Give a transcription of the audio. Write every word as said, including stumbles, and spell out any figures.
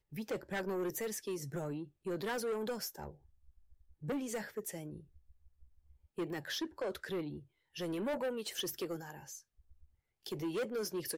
Witek pragnął rycerskiej zbroi i od razu ją dostał. Byli zachwyceni. Jednak szybko odkryli, że nie mogą mieć wszystkiego naraz. Kiedy jedno z nich coś